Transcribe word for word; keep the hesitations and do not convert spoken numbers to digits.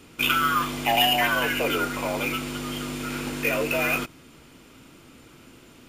Alpha, you're calling. Delta.